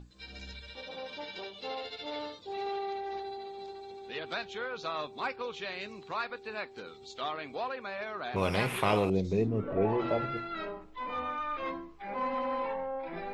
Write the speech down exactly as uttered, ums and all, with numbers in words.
The Adventures of Michael Shayne, Private Detective, starring Wally Maher and... Non è fallo, lembrei, non